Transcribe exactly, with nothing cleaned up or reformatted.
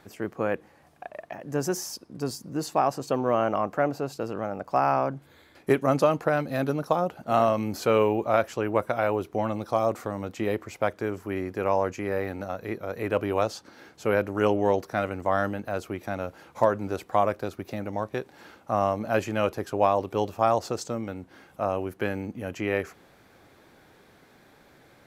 throughput. Does this, does this file system run on-premises? Does it run in the cloud? It runs on-prem and in the cloud. Um, so actually, Weka dot I O was born in the cloud from a G A perspective. We did all our G A in uh, A W S. So we had the real-world kind of environment as we kind of hardened this product as we came to market. Um, as you know, it takes a while to build a file system, and uh, we've been, you know, G A